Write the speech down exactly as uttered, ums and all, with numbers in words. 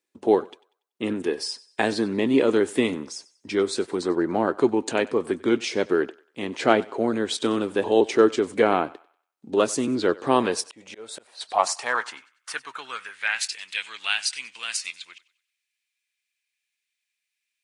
Port. In this, as in many other things, Joseph was a remarkable type of the Good Shepherd, and tried cornerstone of the whole Church of God. Blessings are promised to Joseph's posterity, typical of the vast and everlasting blessings which